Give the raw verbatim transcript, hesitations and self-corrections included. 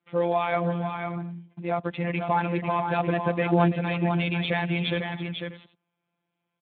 For a while, for a while, the opportunity finally popped up, and it's a big one tonight, one eighty championship.